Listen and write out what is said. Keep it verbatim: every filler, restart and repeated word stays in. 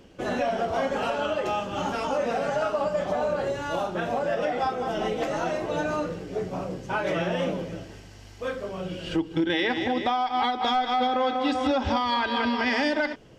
शुक्र खुदा अदा करो जिस हाल में रख